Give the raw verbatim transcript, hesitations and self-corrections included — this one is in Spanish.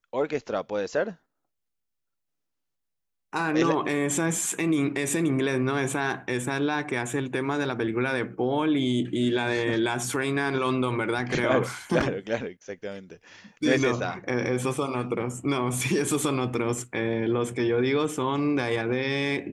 Orchestra, ¿puede ser? Ah, Es la- no, esa es en, in- es en inglés, ¿no? Esa, esa es la que hace el tema de la película de Paul y, y la de Last Train in London, ¿verdad? Creo. Claro, claro, claro, exactamente. No Sí, es no, esa. eh, esos son otros. No, sí, esos son otros. Eh, los que yo digo son de allá de,